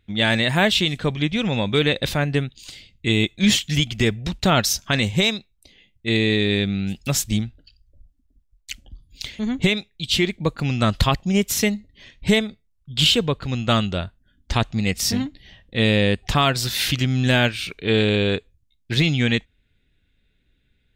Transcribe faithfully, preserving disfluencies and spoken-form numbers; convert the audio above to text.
Yani her şeyini kabul ediyorum ama böyle efendim e, üst ligde bu tarz hani hem e, nasıl diyeyim hı hı. hem içerik bakımından tatmin etsin hem gişe bakımından da tatmin etsin hı hı. E, tarzı filmlerin yönet